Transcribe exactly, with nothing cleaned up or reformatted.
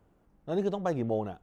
แล้วนี่คือต้องไปกี่โมงเนี่ย